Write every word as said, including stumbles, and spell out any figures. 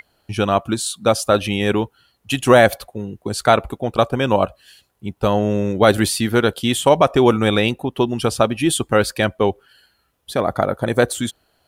Indianapolis gastar dinheiro de draft com, com esse cara, porque o contrato é menor. Então, wide receiver aqui, só bater o olho no elenco, todo mundo já sabe disso. O Paris Campbell, sei lá, cara, canivete suíço